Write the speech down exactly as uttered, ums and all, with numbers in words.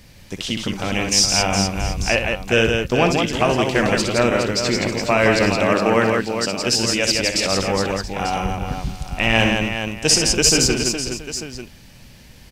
the key components. Um, I, I, the, the ones that you probably care most about are those two amplifiers on the daughter board. So this is the S P X daughter board. Um, and this is, this is, this is, this is